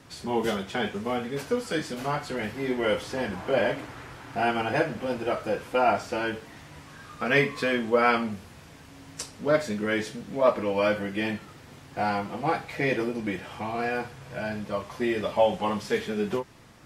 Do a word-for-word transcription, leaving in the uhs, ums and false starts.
Small going to change my mind. You can still see some marks around here where I've sanded back, um, and I haven't blended up that far, so I need to um, wax and grease, wipe it all over again. Um, I might key it a little bit higher, and I'll clear the whole bottom section of the door.